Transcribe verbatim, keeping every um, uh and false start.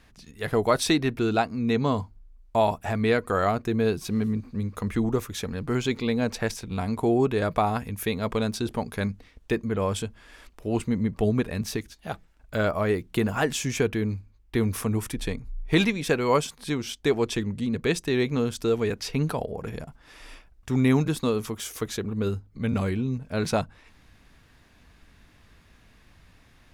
jeg kan jo godt se, at det er blevet langt nemmere at have mere at gøre. Det med, med min, min computer for eksempel. Jeg behøver ikke længere at taste den lange kode. Det er bare en finger. På et eller andet tidspunkt kan den vel også bruges mit, bruge mit ansigt. Ja. Uh, og jeg, generelt synes jeg, at det er, en, det er en fornuftig ting. Heldigvis er det jo også det er jo der, hvor teknologien er bedst. Det er jo ikke noget sted, hvor jeg tænker over det her. Du nævnte sådan noget for, for eksempel med, med nøglen. Altså,